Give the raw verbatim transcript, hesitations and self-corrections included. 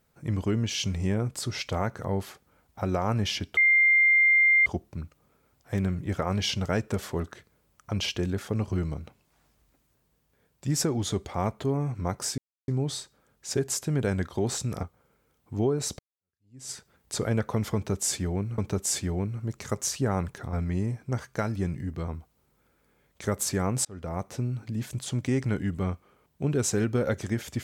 im römischen Heer zu stark auf alanische Truppen, einem iranischen Reitervolk, anstelle von Römern. Dieser Usurpator Maximus setzte mit einer großen Armee, wo es Paris zu einer Konfrontation, Konfrontation mit Gratians Armee nach Gallien über. Gratians Soldaten liefen zum Gegner über und er selber ergriff die